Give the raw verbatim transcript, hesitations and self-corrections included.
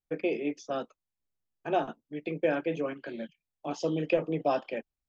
करके एक साथ, है ना, मीटिंग पे आके ज्वाइन कर लेते हैं और सब मिलके अपनी बात कहते हैं।